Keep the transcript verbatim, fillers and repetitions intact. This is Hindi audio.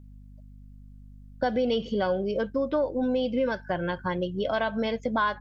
कभी नहीं खिलाऊँगी और तू तो उम्मीद भी मत करना खाने की और अब मेरे से बात